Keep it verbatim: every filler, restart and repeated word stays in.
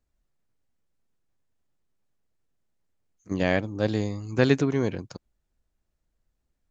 Ya, a ver, dale, dale tú primero entonces.